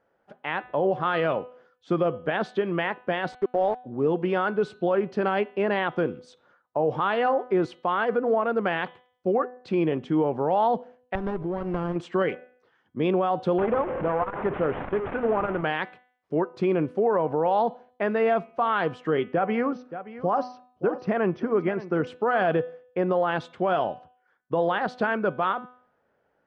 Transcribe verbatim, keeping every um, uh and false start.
at Ohio. So the best in M A C basketball will be on display tonight in Athens. Ohio is five and one in the M A C, fourteen and two overall, and they've won nine straight. Meanwhile, Toledo, the Rockets are six and one in the M A C, fourteen and four overall, and they have five straight W's. W. Plus, they're ten and two against their spread in the last twelve. The last time the Bob